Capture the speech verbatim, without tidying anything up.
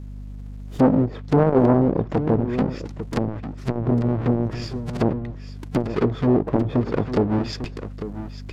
He is well aware of the benefits of removing smoke. He is also conscious of the risk.